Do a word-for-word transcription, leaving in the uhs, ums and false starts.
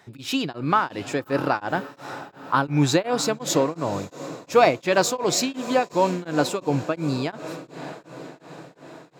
vicina al mare, cioè Ferrara, al museo siamo solo noi. Cioè c'era solo Silvia con la sua compagnia